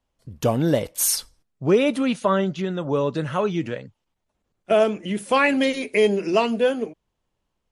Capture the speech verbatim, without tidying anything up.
Don Letts. Where do we find you in the world and how are you doing? Um, you find me in London.